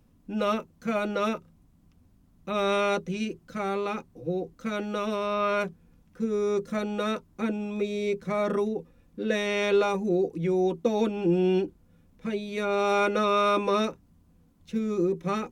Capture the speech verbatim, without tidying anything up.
นะคณะอาทิคาละโหคณาคือคณะอันมีคารุแลละหุอยู่ต้นพญานามะชื่อพระ